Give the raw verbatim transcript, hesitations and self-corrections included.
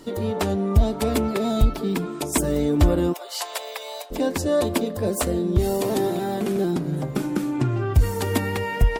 Idan na ganki sai murmushi ke ce kika sanya wannan